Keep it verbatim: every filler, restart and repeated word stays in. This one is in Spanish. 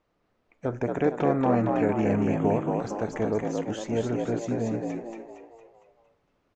El decreto no entraría en vigor hasta que lo dispusiera el presidente.